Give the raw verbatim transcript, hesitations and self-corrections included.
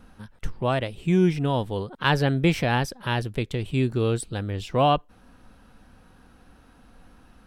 to write a huge novel as ambitious as Victor Hugo's Les Miserables.